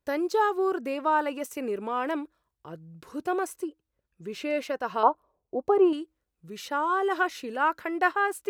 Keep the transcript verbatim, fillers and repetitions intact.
तञ्जावूर्देवालयस्य निर्माणम् अद्भुतम् अस्ति, विशेषतः उपरि विशालः शिलाखण्डः अस्ति।